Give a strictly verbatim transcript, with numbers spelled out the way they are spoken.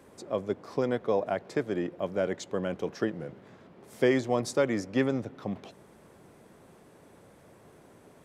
of the clinical activity of that experimental treatment. Phase one studies, given the complexity